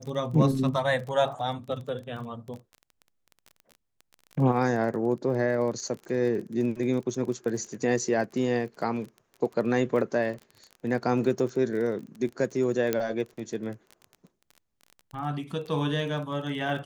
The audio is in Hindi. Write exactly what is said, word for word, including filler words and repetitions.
पूरा बॉस हम्म, सता रहा है पूरा काम कर करके हमारे को। हाँ यार वो तो है। और सबके जिंदगी में कुछ ना कुछ परिस्थितियां ऐसी आती हैं, काम तो करना ही पड़ता है। बिना काम के तो फिर अ, दिक्कत ही हो जाएगा आगे फ्यूचर में। हाँ दिक्कत तो हो जाएगा पर यार